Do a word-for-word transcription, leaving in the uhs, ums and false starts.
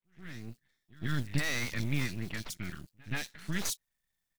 your day immediately gets better. That crisp